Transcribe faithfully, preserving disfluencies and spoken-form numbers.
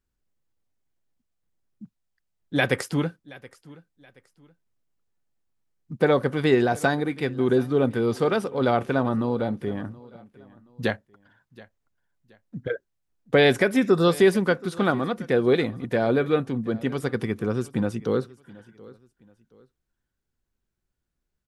La textura. Pero, ¿qué prefieres? ¿La sangre que dures durante dos horas o lavarte la mano durante... Ya. Pero, pues es que si tú tienes un cactus con la mano, a ti te duele y te va a doler durante un buen tiempo hasta que te quites las espinas y todo eso.